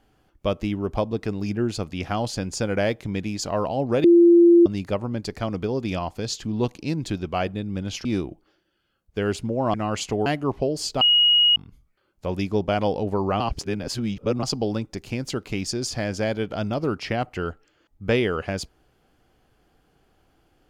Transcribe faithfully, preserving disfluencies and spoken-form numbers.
But the Republican leaders of the House and Senate Ag committees are already on the Government Accountability Office to look into the Biden administration. There's more on our story. AgriPulse. The legal battle over Roundup in a possible link to cancer cases has added another chapter. Bayer has